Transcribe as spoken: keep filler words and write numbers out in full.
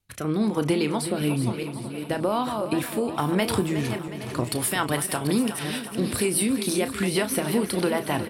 un nombre d'éléments soient réunis. D'abord, il faut un maître du jeu. Quand on fait un brainstorming, on présume qu'il y a plusieurs cerveaux autour de la table.